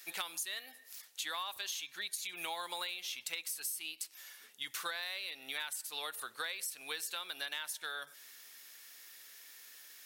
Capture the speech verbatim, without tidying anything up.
comes in to your office. She greets you normally. She takes a seat. You pray and you ask the Lord for grace and wisdom, and then ask her,